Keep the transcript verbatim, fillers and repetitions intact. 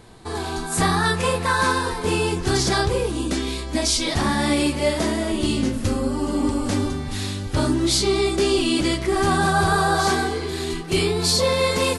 洒给大地多少绿荫，那是爱的音符。风是你的歌，云是你